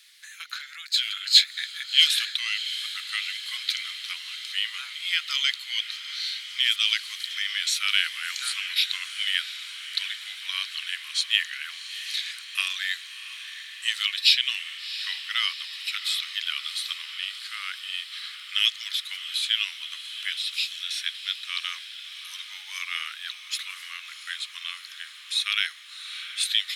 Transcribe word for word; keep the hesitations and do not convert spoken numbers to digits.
Kruće, kruće. Jeste, to je, da kažem, kontinentalna klima. Nije daleko od, nije daleko od klime Sarajeva, jel? Da. Samo što nije toliko hladno, nema snijega, jel? Ali i veličinom kao grad oko četiristo hiljada stanovnika i nadmorskom visinom od oko petsto šezdeset metara odgovara, jel, uslovima na koje smo navikli u Sarajevu. S tim